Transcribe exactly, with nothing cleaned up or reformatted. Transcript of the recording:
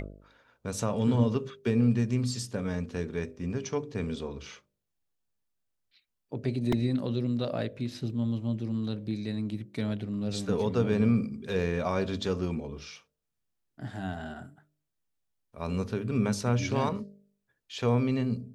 Mesela Hı onu hı. alıp benim dediğim sisteme entegre ettiğinde çok temiz olur. O peki dediğin o durumda I P sızma mızma durumları, birilerinin girip görme durumları İşte o mümkün mü da oluyor? benim e, ayrıcalığım olur. Ha, Anlatabildim mi? Mesela şu güzel. an Xiaomi'nin